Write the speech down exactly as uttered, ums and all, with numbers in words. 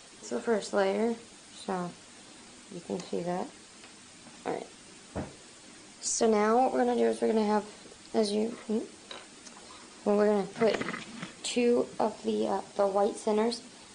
It's the first layer, so you can see that. Alright. So now what we're going to do is we're going to have, as you, well, we're going to put two of the, uh, the white centers